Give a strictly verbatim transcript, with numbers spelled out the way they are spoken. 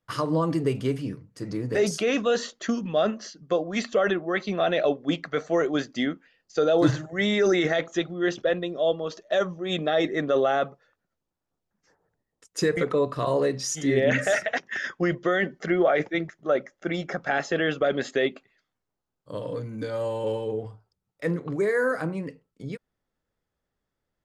How long did they give you to do They this? gave us two months, but we started working on it a week before it was due. So that was really hectic. We were spending almost every night in the lab. We, Typical college yeah, students. we burnt through, I think, like three capacitors by mistake. Oh no. And where, I mean, you